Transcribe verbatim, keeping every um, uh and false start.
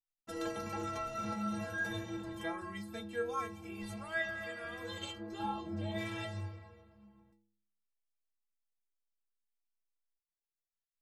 You gotta rethink your life. He's right, you know. Let it go, Dad!